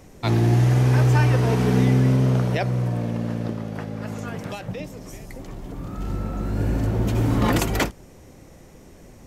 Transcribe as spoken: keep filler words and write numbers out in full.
That's how you know you're leaving. Yep. That's nice. But this is